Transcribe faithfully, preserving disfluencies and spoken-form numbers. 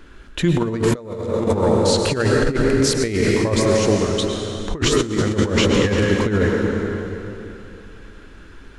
Two burly fellows in overalls, carrying pick and spade across their shoulders, pushed through the underbrush at the edge of the clearing.